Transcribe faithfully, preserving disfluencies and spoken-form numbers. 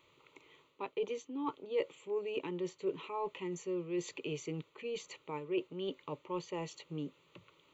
But it is not yet fully understood how cancer risk is increased by red meat or processed meat.